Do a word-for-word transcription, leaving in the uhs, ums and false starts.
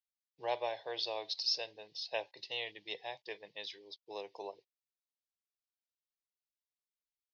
Rabbi Herzog's descendants have continued to be active in Israel's political life.